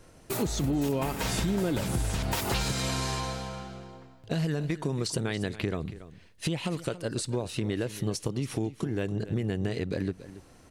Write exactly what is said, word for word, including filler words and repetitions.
أسبوع في ملف. أهلا بكم مستمعينا الكرام. في حلقة الأسبوع في ملف نستضيف كلا من النائب